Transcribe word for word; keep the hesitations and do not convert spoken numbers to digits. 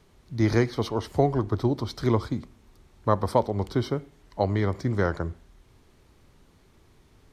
Die reeks was oorspronkelijk bedoeld als trilogie, maar bevat ondertussen al meer dan tien werken.